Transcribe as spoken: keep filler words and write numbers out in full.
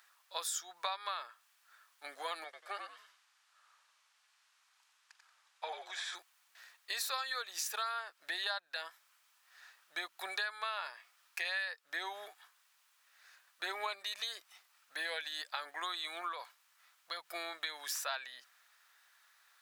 Osubama ngwanuku ousu ison yo lisran be yadan be kundema ke bewu be wandili be oli anglo yunlo be kun be usali